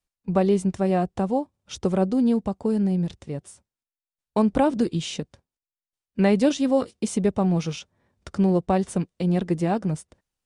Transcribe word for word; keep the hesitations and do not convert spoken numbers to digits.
Болезнь твоя от того, что в роду неупокоенный мертвец. Он правду ищет. Найдешь его и себе поможешь, ткнула пальцем энергодиагност